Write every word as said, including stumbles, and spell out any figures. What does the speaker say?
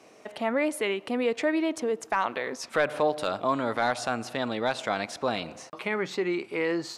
of Cranberry City can be attributed to its founders. Fred Folta, owner of Our Son's Family Restaurant, explains. Cranberry City is